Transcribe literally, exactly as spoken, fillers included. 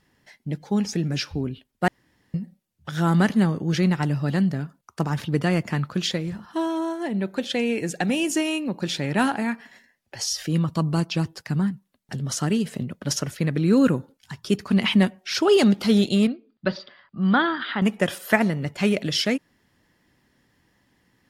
نكون في المجهول. غامرنا وجينا على هولندا. طبعا في البداية كان كل شيء ها إنه كل شيء is amazing وكل شيء رائع، بس في مطبات جات كمان. المصاريف إنه بنصرف فينا باليورو. أكيد كنا إحنا شوية متهيئين، بس ما حنقدر فعلا نتهيئ للشيء